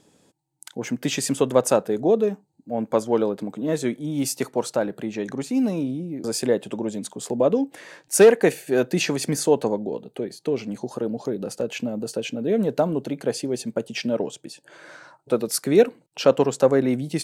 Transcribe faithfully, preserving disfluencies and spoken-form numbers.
В общем, тысяча семьсот двадцатые годы он позволил этому князю, и с тех пор стали приезжать грузины и заселять эту грузинскую слободу. Церковь тысяча восьмисотого года, то есть тоже не хухры-мухры, достаточно, достаточно древняя, там внутри красивая симпатичная роспись. Вот этот сквер, Шато Руставели и Витязь,